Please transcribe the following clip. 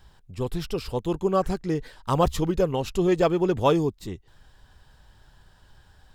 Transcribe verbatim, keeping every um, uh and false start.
যথেষ্ট সতর্ক না থাকলে আমার ছবিটা নষ্ট হয়ে যাবে বলে ভয় হচ্ছে।